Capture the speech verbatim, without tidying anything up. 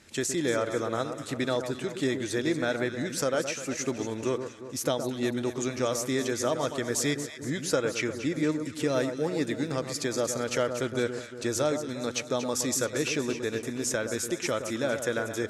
Çesiyle yargılanan iki bin altı Türkiye güzeli Merve Büyüksaraç suçlu bulundu. İstanbul yirmi dokuzuncu Asliye Ceza Mahkemesi Büyüksaraç'ı bir yıl iki ay on yedi gün hapis cezasına çarptırdı. Ceza hükmünün açıklanması ise beş yıllık denetimli serbestlik şartıyla ertelendi.